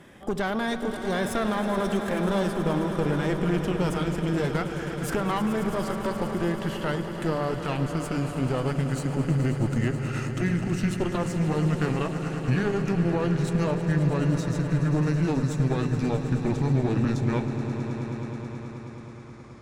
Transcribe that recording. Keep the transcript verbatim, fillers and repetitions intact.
आपको जाना है कुछ ऐसा नाम वाला जो कैमरा है, इसको डाउनलोड कर लेना है, प्ले स्टोर पर आसानी से मिल जाएगा। इसका नाम नहीं बता सकता, कॉपीराइट स्ट्राइक का चांसेस है इसमें ज़्यादा क्योंकि सिक्योरिटी ब्रेक होती है। तो ये कुछ इस प्रकार से मोबाइल में कैमरा, ये है जो मोबाइल जिसमें आपकी मोबाइल में सी सी टी वी बनेगी और इस मोबाइल में जो आपकी पर्सनल मोबाइल है इसमें आप